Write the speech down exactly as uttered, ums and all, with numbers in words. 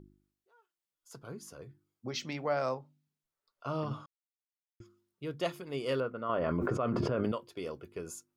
I suppose so. Wish me well. Oh, you're definitely iller than I am because I'm determined not to be ill because